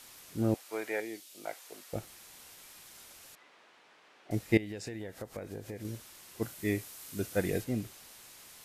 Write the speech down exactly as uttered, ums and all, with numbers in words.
No podría vivir con la culpa, aunque ella sería capaz de hacerlo porque lo estaría haciendo.